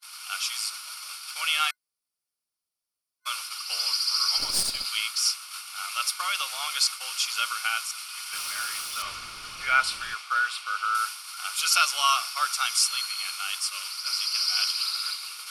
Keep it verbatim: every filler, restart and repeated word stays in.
Uh, she's twenty-nine with a cold for almost two weeks. Um, that's probably the longest cold she's ever had since we've been married. So you ask for your prayers for her. Uh, just has a lot hard time sleeping at night. So as you can imagine, her